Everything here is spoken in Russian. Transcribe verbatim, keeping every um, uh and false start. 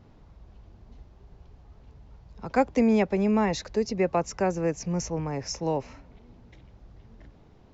а как ты меня понимаешь кто тебе подсказывает смысл моих слов